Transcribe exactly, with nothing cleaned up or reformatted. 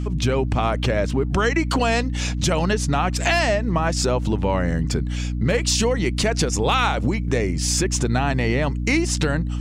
of Joe podcast with Brady Quinn, Jonas Knox, and myself, LeVar Arrington. Make sure you catch us live weekdays, six to nine a.m. Eastern